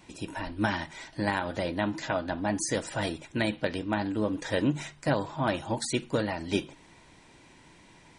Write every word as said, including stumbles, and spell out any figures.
ที่ผ่านมาลาวได้นําเข้าน้ำมันเชื้อไฟในปริมาณรวมถึงเก้าร้อยหกสิบกว่าล้านลิตร